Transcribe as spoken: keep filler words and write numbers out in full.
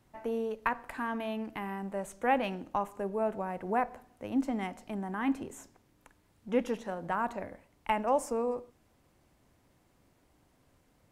The upcoming and the spreading of the World Wide Web, the internet in the nineties, digital data, and also